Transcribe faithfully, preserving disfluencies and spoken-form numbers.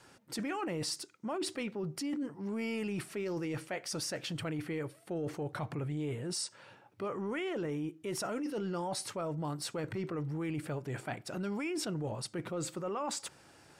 To be honest, most people didn't really feel the effects of Section twenty-four for a couple of years. But really, it's only the last twelve months where people have really felt the effect. And the reason was because for the last